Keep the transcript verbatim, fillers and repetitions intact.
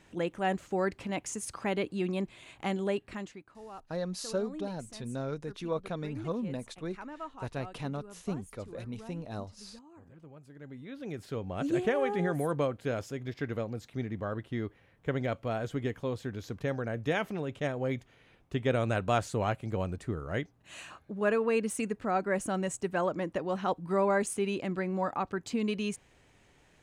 Lakeland Ford Connexus Credit Union and Lake Country Co-op. I am so, so glad to know that you are coming home next week that I cannot think of anything else. Well, they're the ones that are going to be using it so much. Yes. I can't wait to hear more about uh, Signature Developments Community Barbecue coming up uh, as we get closer to September. And I definitely can't wait to get on that bus so I can go on the tour, right? What a way to see the progress on this development that will help grow our city and bring more opportunities.